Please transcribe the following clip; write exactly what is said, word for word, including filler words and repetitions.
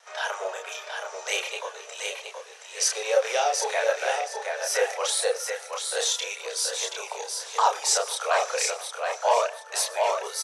धर्मों में भी देखने को मिलती देखने को मिलती है। इसके लिए अभी आपको क्या करना है, वो क्या करना सिर्फ और सिर्फ सिर्फ और मिस्टीरियस हिंदू को आप सब्सक्राइब करें और इस वीडियो को